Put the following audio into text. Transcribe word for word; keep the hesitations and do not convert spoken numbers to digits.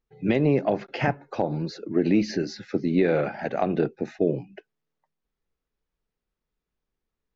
Many of Capcom's releases for the year had underperformed.